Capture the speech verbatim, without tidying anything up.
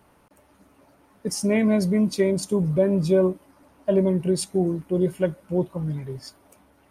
Its name has been changed to Ben Gil Elementary School to reflect both communities.